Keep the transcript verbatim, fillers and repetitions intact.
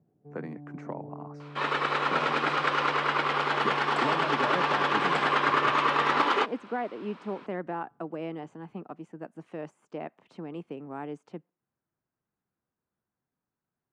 letting it control us. So, yeah, long way to go. I think it's great that you talk there about awareness, and I think obviously that's the first step to anything, right, is to